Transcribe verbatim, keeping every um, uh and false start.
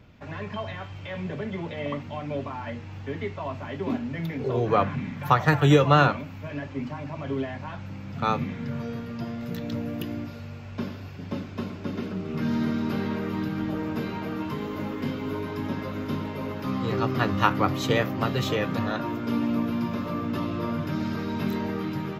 จากนั้นเข้าแอป เอ็ม ดับเบิลยู เอ on mobile หรือติดต่อสายด่วนหนึ่งหนึ่งสองโอ้แบบฟังก์ชันเขาเยอะมากเพื่อนัดทีมช่างเข้ามาดูแลครับครับนี่ครับหั่นผักแบบเชฟมาสเตอร์เชฟนะฮะ